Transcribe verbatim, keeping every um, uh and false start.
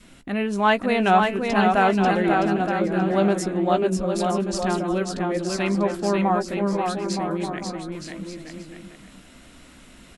And it is likely enough that ten thousand other years within the limits of the limits of this town delivered made the same hopeful remark they were making the same evening.